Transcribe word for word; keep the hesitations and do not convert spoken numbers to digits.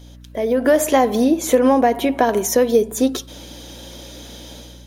La Yougoslavie, seulement battue par les Soviétiques,